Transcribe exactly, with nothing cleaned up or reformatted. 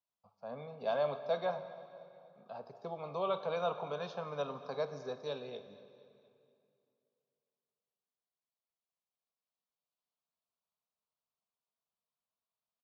فاهمني؟ يعني هي متجه هتكتبه من دُولة كlinear combination من المنتجات الذاتية اللي هي دي.